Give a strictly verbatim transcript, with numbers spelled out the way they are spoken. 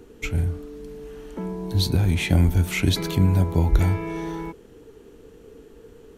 Zdaj się we wszystkim na Boga